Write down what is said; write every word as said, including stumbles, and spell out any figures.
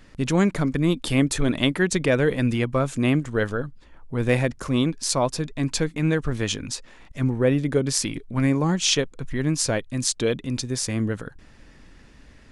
The joined company came to an anchor together in the above-named river, where they had cleaned, salted, and took in their provisions, and were ready to go to sea, when a large ship appeared in sight and stood into the same river.